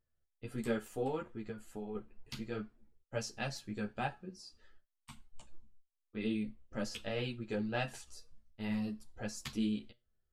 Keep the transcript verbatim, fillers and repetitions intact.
If we go forward, we go forward. If we go press S, we go backwards. We press A, we go left, and press D,